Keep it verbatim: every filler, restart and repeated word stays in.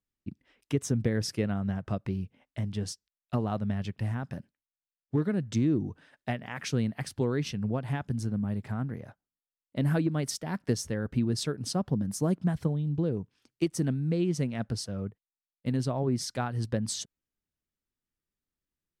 get some bear skin on that puppy and just allow the magic to happen. We're going to do an actually an exploration what happens in the mitochondria and how you might stack this therapy with certain supplements like methylene blue. It's an amazing episode. And as always, Scott has been so